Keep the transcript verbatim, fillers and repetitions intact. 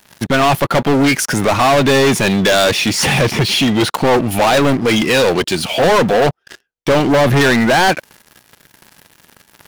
She's been off a couple weeks because of the holidays, and uh, she said that she was, quote, violently ill, which is horrible. Don't love hearing that.